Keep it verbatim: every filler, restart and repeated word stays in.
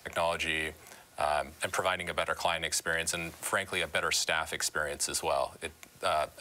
technology, um, and providing a better client experience and, frankly, a better staff experience as well. It, uh,